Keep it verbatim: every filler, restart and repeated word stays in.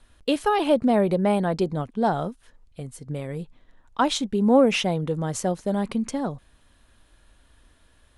"If I had married a man I did not love," answered Mary, "I should be more ashamed of myself than I can tell."